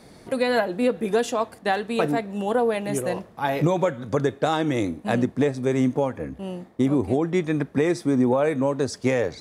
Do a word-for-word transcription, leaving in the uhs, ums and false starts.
Together, that'll be a bigger shock. There'll be, but, in fact, more awareness you know, then. I no, but but the timing mm. and the place very important. Mm. If okay. you hold it in the place where you are not scared,